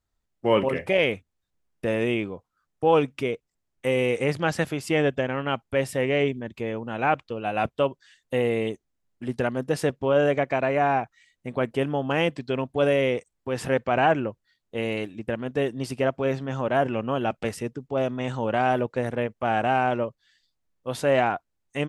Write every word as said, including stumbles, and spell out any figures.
¿Por ¿Por qué? qué? Te digo, porque eh, es más eficiente tener una P C gamer que una laptop. La laptop eh, literalmente se puede descacarayar en cualquier momento y tú no puedes pues repararlo. Eh, literalmente ni siquiera puedes mejorarlo, ¿no? En la P C tú puedes mejorarlo, que repararlo. O sea, en,